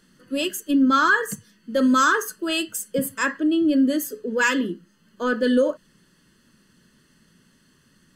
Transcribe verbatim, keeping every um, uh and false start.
quakes. In Mars, the Mars quakes is happening in this valley or the low